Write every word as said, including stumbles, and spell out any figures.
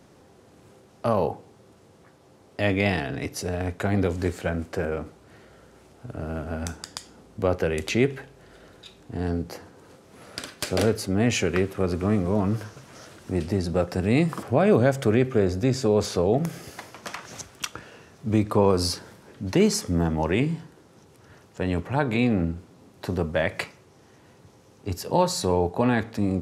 Oh, again, it's a kind of different uh, uh, battery chip, and so let's measure it, what's going on with this battery. Why you have to replace this also? Because this memory, when you plug in to the back, it's also connecting